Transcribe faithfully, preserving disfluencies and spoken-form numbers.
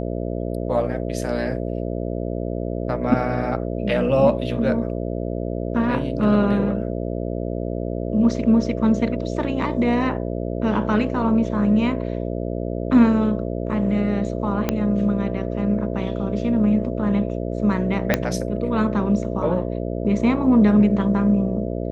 collab misalnya sama Elo juga. Kak, uh, musik-musik konser itu sering ada, uh, apalagi kalau misalnya uh, ada sekolah yang mengadakan apa ya, kalau di sini namanya tuh Planet Semanda, itu tuh ulang tahun sekolah, oh. biasanya mengundang bintang tamu.